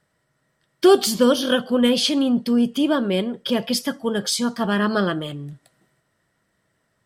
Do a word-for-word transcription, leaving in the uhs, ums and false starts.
Tots dos reconeixen intuïtivament que aquesta connexió acabarà malament.